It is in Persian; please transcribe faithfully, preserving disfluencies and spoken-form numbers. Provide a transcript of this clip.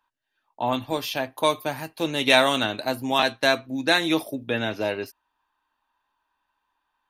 آنها شکاک و حتی نگرانند از مودب بودن یا خوب به نظر رسیدن.